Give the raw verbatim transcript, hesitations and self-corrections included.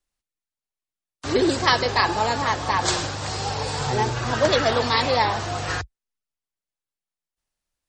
วิธีทาไปตามโทรทัศน์ตามแล้วทำผู้เห็นใครลงมาเถอะ